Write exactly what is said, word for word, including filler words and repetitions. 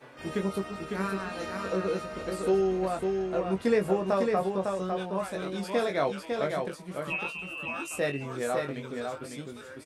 O que aconteceu com o que aconteceu com a pessoa, no que levou tal situação. Nossa, isso que é legal. Isso que é legal. Séries em geral, também,